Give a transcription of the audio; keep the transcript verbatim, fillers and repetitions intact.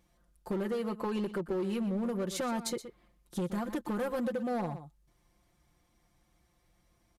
குலதெய்வ கோயிலுக்கு போய் மூணு வருஷம் ஆச்சு. ஏதாவது குறை வந்துடுமோ?